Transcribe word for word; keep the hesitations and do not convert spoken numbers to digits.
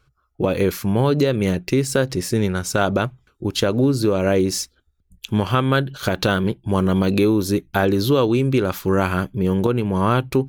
wa elfu moja mia tisa tisini na saba, uchaguzi wa rais, Mohammad Khatami, mwanamageuzi, alizua wimbi la furaha miongoni mwa watu